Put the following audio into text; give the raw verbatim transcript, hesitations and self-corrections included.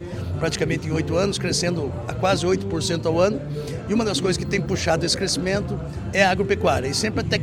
praticamente em oito anos, crescendo a quase oito por cento ao ano. E uma das coisas que tem puxado esse crescimento é a agropecuária. E sempre a